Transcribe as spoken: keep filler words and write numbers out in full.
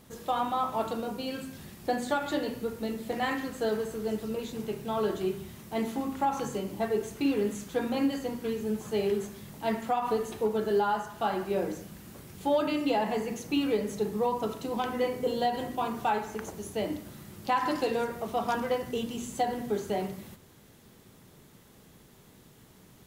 Pharma, automobiles, construction equipment, financial services, information technology, and food processing have experienced tremendous increase in sales and profits over the last five years. Ford India has experienced a growth of two hundred eleven point five six percent, Caterpillar of one hundred eighty-seven percent,